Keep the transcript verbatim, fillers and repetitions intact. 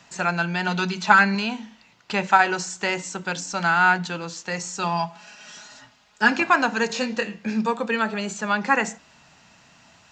saranno almeno dodici anni che fai lo stesso personaggio, lo stesso... Anche quando recente, poco prima che venisse a mancare,